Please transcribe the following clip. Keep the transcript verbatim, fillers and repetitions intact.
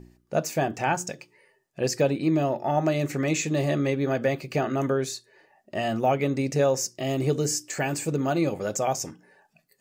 That's fantastic. I just got to email all my information to him, maybe my bank account numbers and login details, and he'll just transfer the money over. That's awesome.